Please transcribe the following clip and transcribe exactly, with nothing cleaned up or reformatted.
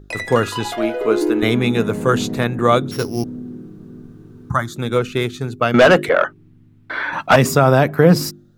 Of course, this week was the naming of the first ten drugs that will price negotiations by Medicare. I saw that, Chris.